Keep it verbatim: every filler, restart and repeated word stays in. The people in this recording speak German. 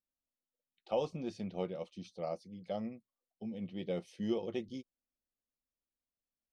Tausende sind heute auf die Straße gegangen, um entweder für oder gegen